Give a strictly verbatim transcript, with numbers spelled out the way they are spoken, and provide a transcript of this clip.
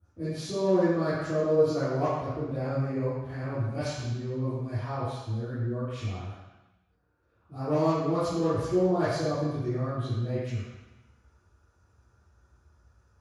And so in my trouble, as I walked up and down the oak-paneled vestibule of my house there in Yorkshire, I longed once more to throw myself into the arms of nature.